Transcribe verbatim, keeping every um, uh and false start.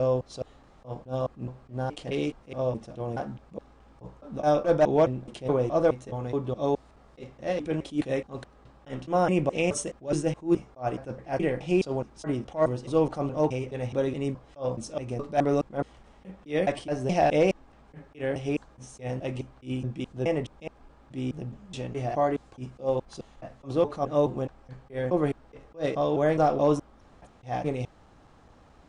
so so no not K O don't about about what can way other on a do a been keep a and money but answer was the who body the actor hate so when party part is overcome okay and anybody any oh again remember look remember here as they have a hater hate and again be the manager be the vision they have party oh so comes overcome oh when here over here wait oh wearing that was having